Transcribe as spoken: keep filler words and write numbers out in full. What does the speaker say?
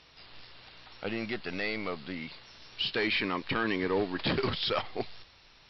I didn't get the name of the station I'm turning it over to, so